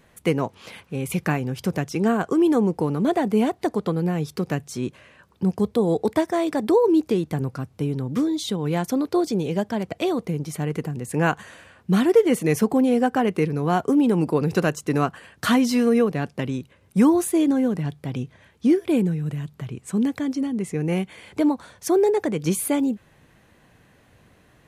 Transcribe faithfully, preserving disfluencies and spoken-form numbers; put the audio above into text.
での、えー、世界の人たちが海の向こうのまだ出会ったことのない人たちのことをお互いがどう見ていたのかっていうのを文章やその当時に描かれた絵を展示されてたんですが、まるでですね、そこに描かれているのは海の向こうの人たちっていうのは怪獣のようであったり、妖精のようであったり、幽霊のようであったり、そんな感じなんですよね。でもそんな中で実際に